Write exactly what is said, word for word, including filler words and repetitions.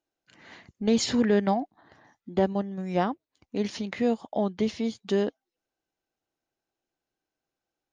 Né sous le nom d'Amon-Muya, il figure au des fils de